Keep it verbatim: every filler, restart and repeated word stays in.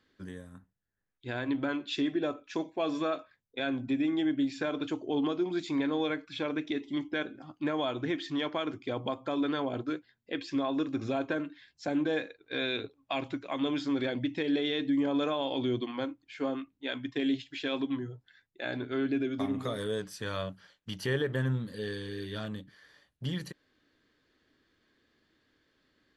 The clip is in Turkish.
ya. Yani ben şey bile çok fazla, yani dediğin gibi bilgisayarda çok olmadığımız için genel olarak dışarıdaki etkinlikler ne vardı hepsini yapardık ya. Bakkalda ne vardı hepsini alırdık. Zaten sen de e, artık anlamışsındır yani bir T L'ye dünyaları al- alıyordum ben. Şu an yani bir T L hiçbir şey alınmıyor. Yani öyle de bir durum Kanka var. evet ya. bir T L benim e, yani bir